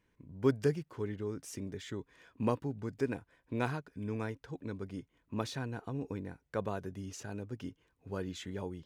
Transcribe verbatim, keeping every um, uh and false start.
ꯕꯨꯙꯒꯤ ꯈꯣꯔꯤꯔꯣꯜꯁꯤꯡꯗꯁꯨ ꯃꯄꯨ ꯕꯨꯙꯅ ꯉꯥꯏꯍꯥꯛ ꯅꯨꯡꯉꯥꯏꯊꯣꯛꯅꯕꯒꯤ ꯃꯁꯥꯟꯅ ꯑꯃ ꯑꯣꯏꯅ ꯀꯕꯥꯗꯗꯤ ꯁꯥꯟꯅꯕꯒꯤ ꯋꯥꯔꯤꯁꯨ ꯌꯥꯎꯏ꯫